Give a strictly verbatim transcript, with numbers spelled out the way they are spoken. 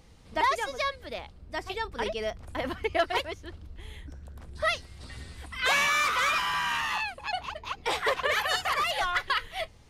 ダッシュジャンプでダッシュジャンプでいける。あ、やばいやばいやばい。はい。ああ、誰？何じゃないよ。